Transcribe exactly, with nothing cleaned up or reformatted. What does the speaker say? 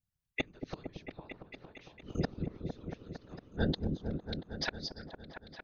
In the Flemish Parliament, the Liberal Socialist government was